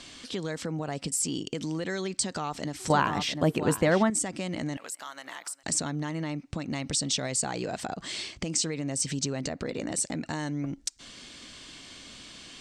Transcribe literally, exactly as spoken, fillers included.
From what I could see, it literally took off in a flash. In a like flash. It was there one second and then it was gone the next. So I'm ninety-nine point nine percent sure I saw a U F O. Thanks for reading this if you do end up reading this. I'm, um,